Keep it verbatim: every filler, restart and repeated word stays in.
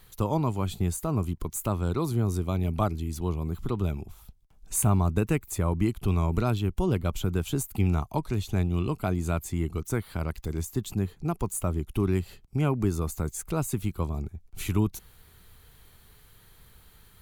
To ono właśnie stanowi podstawę rozwiązywania bardziej złożonych problemów. Sama detekcja obiektu na obrazie polega przede wszystkim na określeniu lokalizacji jego cech charakterystycznych, na podstawie których miałby zostać sklasyfikowany. Wśród